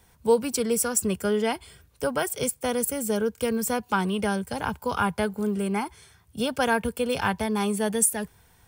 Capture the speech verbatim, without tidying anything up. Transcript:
वो भी chilli sauce निकल जाए। तो बस इस तरह से ज़रूरत के अनुसार पानी डालकर आपको आटा गूंद लेना है। ये पराठों के लिए आटा ना ही ज़्यादा सख्त